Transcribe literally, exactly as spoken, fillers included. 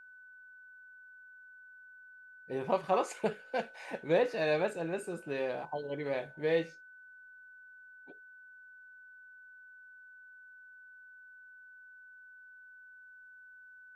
إيه، طب خلاص. ماشي، انا بسأل بس اصل حاجة غريبة يعني. ماشي.